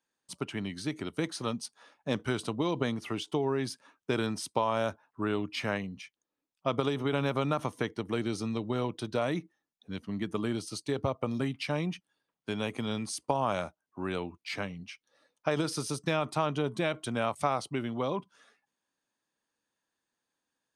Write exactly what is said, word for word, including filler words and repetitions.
between executive excellence and personal well-being through stories that inspire real change. I believe we don't have enough effective leaders in the world today, and if we can get the leaders to step up and lead change, then they can inspire real change. Hey, listeners, it's now time to adapt in our fast-moving world.